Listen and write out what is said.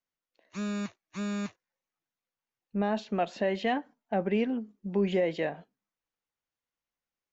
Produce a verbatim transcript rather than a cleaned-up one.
Març marceja, abril bogeja.